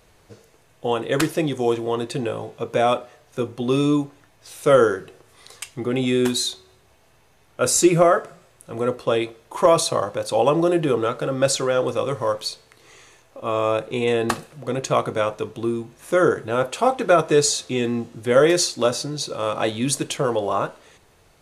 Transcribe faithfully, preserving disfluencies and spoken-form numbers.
on everything you've always wanted to know about the blue third. I'm going to use a C harp. I'm going to play cross harp. That's all I'm going to do. I'm not going to mess around with other harps. Uh, and I'm going to talk about the blue third. Now, I've talked about this in various lessons. Uh, I use the term a lot.